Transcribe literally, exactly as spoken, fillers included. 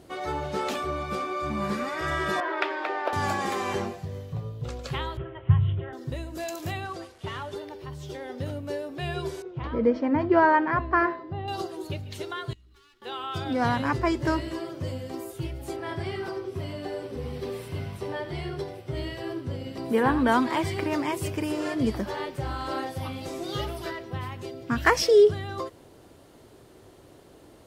Dede Shena jualan apa? Jualan apa itu? Bilang dong, es krim, es krim gitu. Makasih.